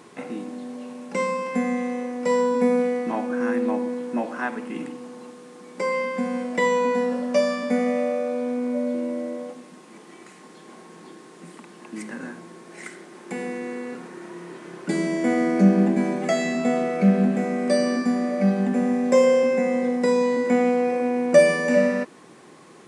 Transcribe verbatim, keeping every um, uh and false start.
thì một hai một một hai và chuyển. Nhìn thấy ra.